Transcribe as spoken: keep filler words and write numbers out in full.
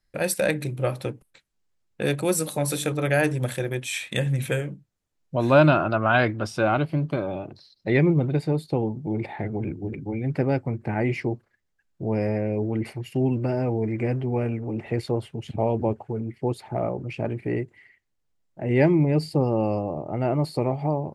عايز تأجل براحتك. آه، كويز ب خمستاشر درجة عادي، ما خربتش يعني، فاهم. والله انا انا معاك، بس عارف انت ايام المدرسه يا اسطى، والح- وال- وال- واللي انت بقى كنت عايشه، و- والفصول بقى والجدول والحصص واصحابك والفسحه ومش عارف ايه. ايام يسطا، انا انا الصراحه